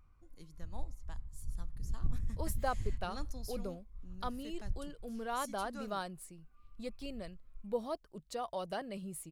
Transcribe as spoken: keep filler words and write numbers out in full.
évidemment, c'est pas si simple que ça. ਉਸ ਦਾ ਪਿਤਾ ਉਦੋਂ ਅਮੀਰ ਉਲ ਉਮਰਾ ਦਾ ਦੀਵਾਨ ਸੀ, ਯਕੀਨਨ ਬਹੁਤ ਉੱਚਾ ਅਹੁਦਾ ਨਹੀਂ ਸੀ।